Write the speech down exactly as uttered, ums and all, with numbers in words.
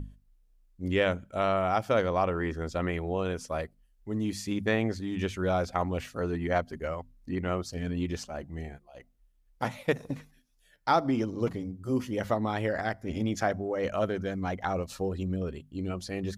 Yeah, uh, I feel like a lot of reasons. I mean, one, it's like when you see things, you just realize how much further you have to go. You know what I'm saying? And you just like, man, like, I, I'll be looking goofy if I'm out here acting any type of way other than like out of full humility. You know what I'm saying? Just